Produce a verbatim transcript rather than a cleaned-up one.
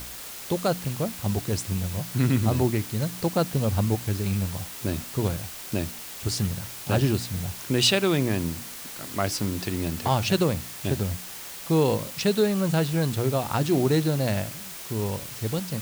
똑같은 걸 반복해서 듣는 거, 반복 읽기는 똑같은 걸 반복해서 읽는 거. 네. 그거예요. 네. 좋습니다. 네. 아주 좋습니다. 근데 쉐도잉은 말씀드리면 돼요. 아, 쉐도잉. 네. 쉐도잉. 그 쉐도잉은 사실은 저희가 아주 오래전에 그 세 번째